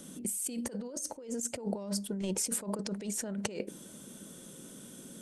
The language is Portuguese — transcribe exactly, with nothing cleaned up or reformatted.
cita duas coisas que eu gosto nele, se for o que eu tô pensando, que